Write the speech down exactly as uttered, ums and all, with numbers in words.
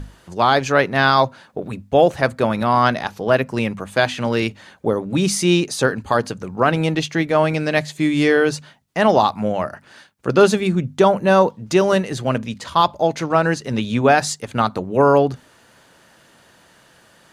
lives right now, what we both have going on athletically and professionally, where we see certain parts of the running industry going in the next few years, and a lot more. For those of you who don't know, Dylan is one of the top ultra runners in the U S, if not the world.